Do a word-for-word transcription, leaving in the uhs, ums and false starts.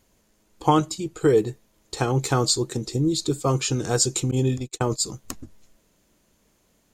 Pontypridd Town Council continues to function as a community council.